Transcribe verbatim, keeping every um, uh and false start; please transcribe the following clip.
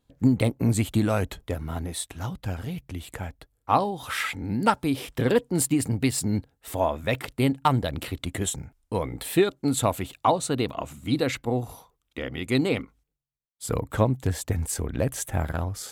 denken sich die Leut, der Mann ist lauter Redlichkeit. Auch schnapp ich drittens diesen Bissen, vorweg den andern Kritiküssen. Und viertens hoffe ich außerdem auf Widerspruch, der mir genehm. So kommt es denn zuletzt heraus,